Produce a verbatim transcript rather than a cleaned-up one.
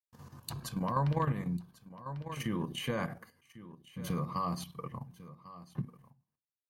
Tomorrow morning, tomorrow morning, she will check. She will check into the hospital. To the hospital.